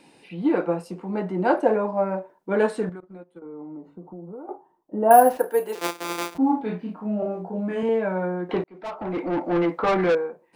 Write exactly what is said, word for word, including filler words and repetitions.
Puis, heu, bah, c'est pour mettre des notes alors, heu, bah, là c'est le bloc-notes, heu, on met ce qu'on veut. Là, ça peut être des coupes et puis qu'on qu'on met, heu, quelque part qu'on les on on les colle, heu